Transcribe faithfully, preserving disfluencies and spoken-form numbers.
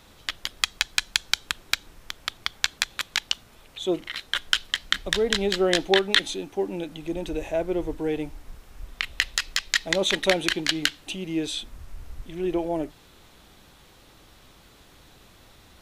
So abrading is very important. It's important that you get into the habit of abrading. I know sometimes it can be tedious. You really don't want to